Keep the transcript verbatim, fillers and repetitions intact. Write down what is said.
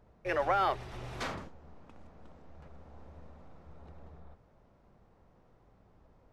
around.